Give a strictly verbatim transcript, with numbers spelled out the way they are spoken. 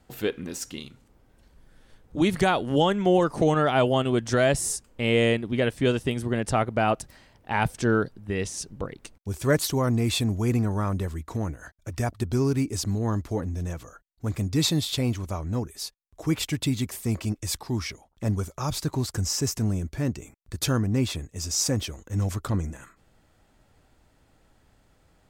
fit in this scheme. We've got one more corner I want to address, and we got a few other things we're going to talk about after this break. With threats to our nation waiting around every corner, adaptability is more important than ever. When conditions change without notice, quick strategic thinking is crucial. And with obstacles consistently impending, determination is essential in overcoming them.